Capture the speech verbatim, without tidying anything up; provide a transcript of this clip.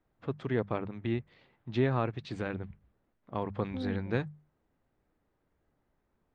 tur yapardım. Bir C harfi çizerdim Avrupa'nın Hmm. üzerinde.